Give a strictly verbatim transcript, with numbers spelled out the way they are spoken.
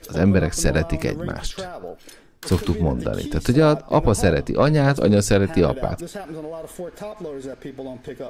Az emberek szeretik egymást. Szoktuk mondani. Tehát, hogy az apa szereti anyát, anya szereti apát.